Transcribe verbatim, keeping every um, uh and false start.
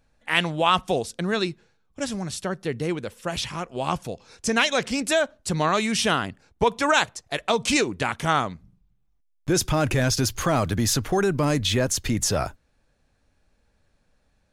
and waffles. And really, who doesn't want to start their day with a fresh, hot waffle? Tonight, La Quinta, tomorrow you shine. Book direct at L Q dot com. This podcast is proud to be supported by Jets Pizza.